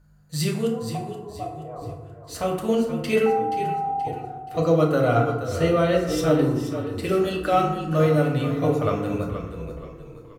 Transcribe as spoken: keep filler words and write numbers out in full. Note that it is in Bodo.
जिगुत सावथुन थिर भगवतारा सैवायत सालु थिरुनीलकांत नयनारनि फाव खालामदोंमोन।